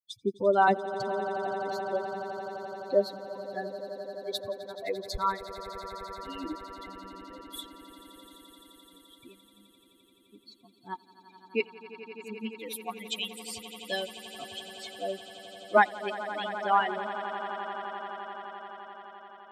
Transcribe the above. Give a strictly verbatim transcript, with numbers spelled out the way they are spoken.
People that I can tell that doesn't that is popping up every time you it's not that. You, if you just want to change the options, go right click main dialog.